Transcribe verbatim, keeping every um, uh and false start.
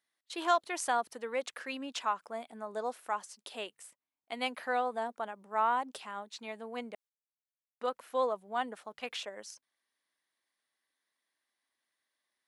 She helped herself to the rich creamy chocolate and the little frosted cakes, and then curled up on a broad couch near the window, a book full of wonderful pictures.